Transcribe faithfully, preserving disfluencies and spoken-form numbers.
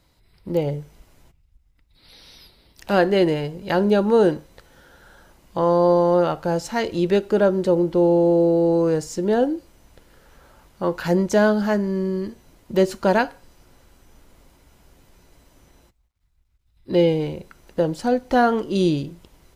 네. 아, 네네. 양념은, 어, 아까 사, 이백 그램 정도였으면, 어, 간장 한 네 숟가락? 네. 그다음 설탕 이.